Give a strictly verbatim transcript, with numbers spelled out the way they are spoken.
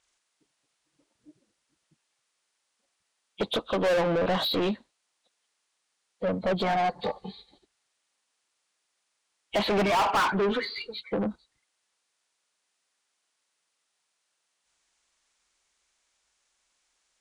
Itu kegolong murah sih. Dan Pajarato. Ya segede apa dulu sih.